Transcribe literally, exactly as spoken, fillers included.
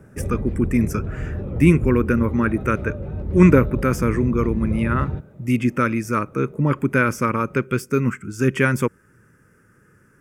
stă cu putință, dincolo de normalitate. Unde ar putea să ajungă România digitalizată? Cum ar putea să arate peste, nu știu, zece ani sau